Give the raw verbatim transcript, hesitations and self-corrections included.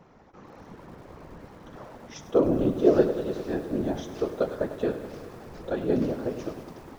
Что мне делать, если от меня что-то хотят, да я не хочу?